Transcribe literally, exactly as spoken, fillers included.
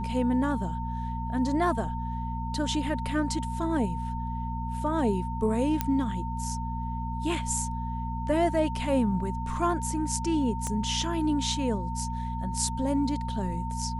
came another, and another, till she had counted five. Five brave knights. Yes, there they came with prancing steeds and shining shields and splendid clothes.